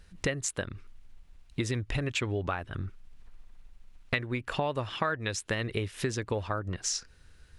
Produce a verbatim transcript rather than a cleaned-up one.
dents them, is impenetrable by them. And we call the hardness then a physical hardness.